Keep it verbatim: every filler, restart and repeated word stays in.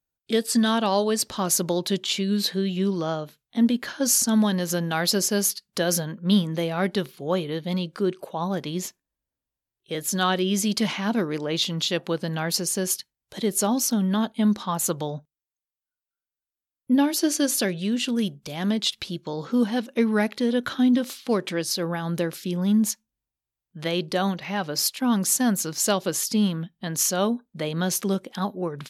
It's not always possible to choose who you love, and because someone is a narcissist doesn't mean they are devoid of any good qualities. It's not easy to have a relationship with a narcissist, but it's also not impossible. Narcissists are usually damaged people who have erected a kind of fortress around their feelings. They don't have a strong sense of self-esteem, and so they must look outward